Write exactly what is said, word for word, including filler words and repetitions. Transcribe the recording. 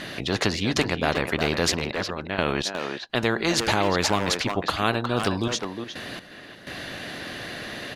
Just because you think about it every day doesn't mean everyone knows. And there is power as long as people kind of know the loose.